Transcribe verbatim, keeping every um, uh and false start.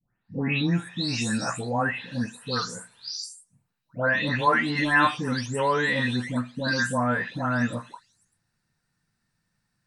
a new season of life and service. I invite you now to enjoy and become centered by a time of